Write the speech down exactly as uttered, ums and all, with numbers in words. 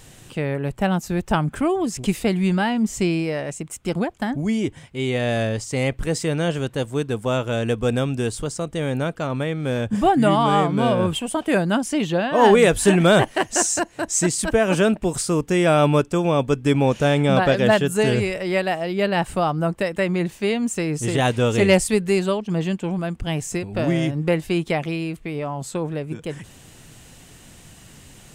Que le talentueux Tom Cruise, qui fait lui-même ses, euh, ses petites pirouettes. Hein? Oui, et euh, c'est impressionnant, je vais t'avouer, de voir euh, le bonhomme de soixante et un ans quand même. Euh, bonhomme, euh... soixante et un ans, c'est jeune. Oh oui, absolument. C'est super jeune pour sauter en moto, en bas des montagnes, en ben, parachute. Il y, y, y a la forme. Donc, t'as, t'as aimé le film. C'est, c'est, J'ai adoré. C'est la suite des autres, j'imagine, toujours le même principe. Oui. Euh, une belle fille qui arrive, puis on sauve la vie de quelqu'un.